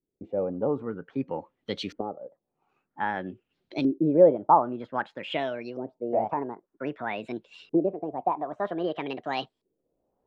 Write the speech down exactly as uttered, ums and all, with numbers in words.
show, and those were the people that you followed. Um, and you really didn't follow them. You just watched their show, or you watched the uh, tournament replays and, and different things like that. But with social media coming into play,